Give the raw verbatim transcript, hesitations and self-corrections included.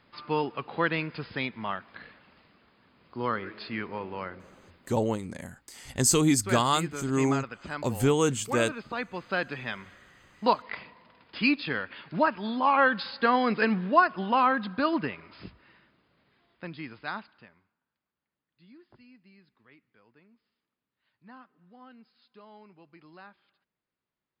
Gospel according to Saint Mark. Glory to you, O Lord. Going there. And so he's so gone through temple, a village one that... One of the disciples said to him, "Look, teacher, what large stones and what large buildings." Then Jesus asked him, "Do you see these great buildings? Not one stone will be left